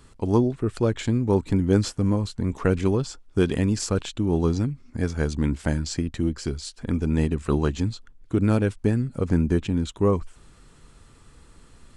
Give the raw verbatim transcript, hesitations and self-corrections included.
A little reflection will convince the most incredulous that any such dualism, as has been fancied to exist in the native religions, could not have been of indigenous growth.